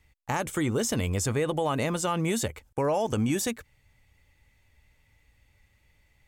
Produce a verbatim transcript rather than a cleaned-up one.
Ad-free listening is available on Amazon Music for all the music,